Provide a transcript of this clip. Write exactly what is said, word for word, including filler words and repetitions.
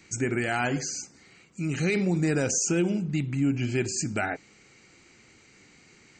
de reais em remuneração de biodiversidade.